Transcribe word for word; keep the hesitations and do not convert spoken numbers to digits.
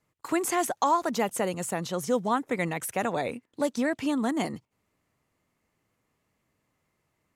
Quince has all the jet-setting essentials you'll want for your next getaway, like European linen,